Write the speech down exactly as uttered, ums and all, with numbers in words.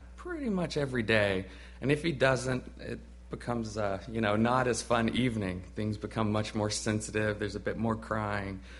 pretty much every day. And if he doesn't, it becomes, uh, you know, not as fun evening. Things become much more sensitive. There's a bit more crying.